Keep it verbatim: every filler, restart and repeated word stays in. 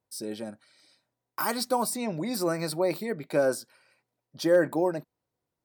decision. I just don't see him weaseling his way here because Jared Gordon